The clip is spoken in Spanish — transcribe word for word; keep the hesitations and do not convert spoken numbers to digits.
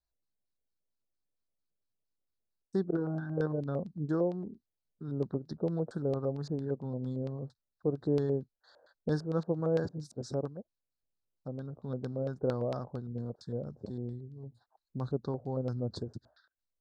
Sí, pero eh, bueno, yo lo practico mucho, la verdad, muy seguido con amigos, porque es una forma de desestresarme, al menos con el tema del trabajo, en la universidad, y más que todo juego en las noches.